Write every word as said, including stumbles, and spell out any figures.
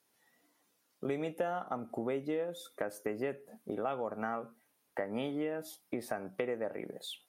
Limita amb Cubelles, Castellet i la Gornal, Canyelles i Sant Pere de Ribes.